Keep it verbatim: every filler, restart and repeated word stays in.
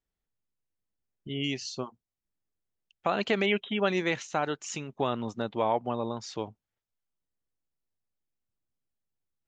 Isso. Falaram que é meio que o aniversário de cinco anos, né, do álbum ela lançou.